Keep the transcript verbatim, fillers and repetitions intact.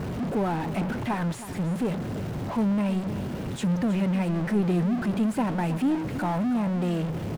của Epoch Times tiếng Việt. Hôm nay, chúng tôi hân hạnh gửi đến quý thính giả bài viết có nhan đề